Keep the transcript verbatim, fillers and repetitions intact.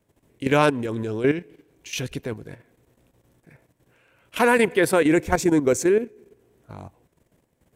이러한 명령을 주셨기 때문에 하나님께서 이렇게 하시는 것을